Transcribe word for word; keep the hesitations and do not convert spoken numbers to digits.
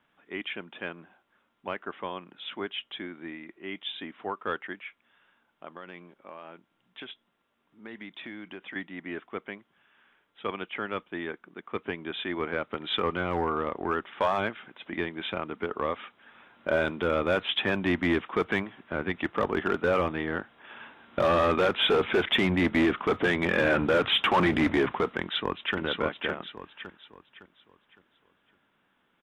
H M ten microphone switched to the H C four cartridge. I'm running uh, just maybe two to three D B of clipping. So I'm going to turn up the uh, the clipping to see what happens. So now we're uh, we're at five. It's beginning to sound a bit rough, and uh, that's ten D B of clipping. I think you probably heard that on the air. Uh, that's uh, fifteen D B of clipping, and that's twenty D B of clipping. So let's turn that so back down. So let's turn. So let's turn. So let's turn.